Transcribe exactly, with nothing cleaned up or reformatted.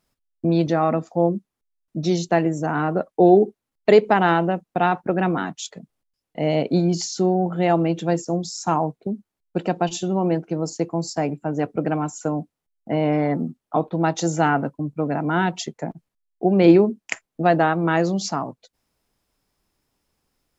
mídia out of home digitalizada ou preparada para a programática. É, e isso realmente vai ser um salto, porque a partir do momento que você consegue fazer a programação é, automatizada com programática, o meio vai dar mais um salto.